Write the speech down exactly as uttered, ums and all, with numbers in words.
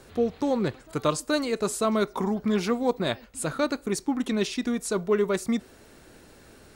полтонны. В Татарстане это самое крупное животное. Сахаток в республике насчитывается более восьми